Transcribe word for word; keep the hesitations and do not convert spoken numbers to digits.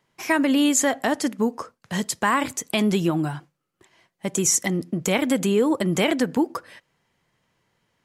gaan we lezen uit het boek Het paard en de jongen. Het is een derde deel, een derde boek